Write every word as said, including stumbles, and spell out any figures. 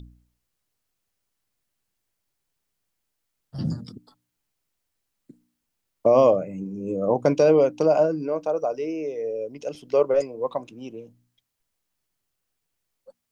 اه يعني هو كان طلع طلع قال ان هو اتعرض عليه مئة ألف دولار، باين رقم كبير يعني.